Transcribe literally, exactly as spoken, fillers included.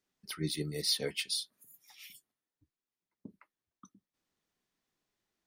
with resume searches.